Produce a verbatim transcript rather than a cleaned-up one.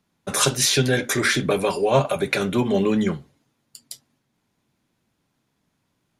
Un traditionnel clocher bavarois avec un dôme en oignon.